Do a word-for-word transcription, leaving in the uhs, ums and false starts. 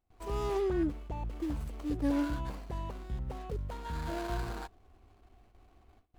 うんですけど。